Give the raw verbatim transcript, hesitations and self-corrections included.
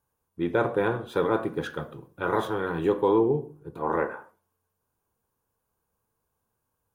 Bitartean, zergatik kezkatu, errazenera joko dugu eta aurrera.